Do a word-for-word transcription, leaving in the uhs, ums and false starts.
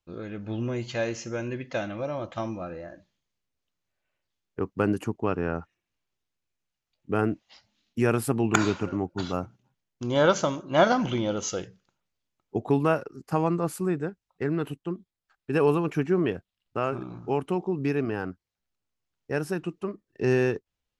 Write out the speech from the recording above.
Öyle bulma hikayesi bende bir tane var ama tam var yani. Yok bende çok var ya. Ben yarasa buldum götürdüm okulda. Yarasa mı? Nereden buldun yarasayı? Okulda tavanda asılıydı. Elimle tuttum. Bir de o zaman çocuğum ya. Daha Ha. ortaokul birim yani. Yarasayı tuttum. Ee,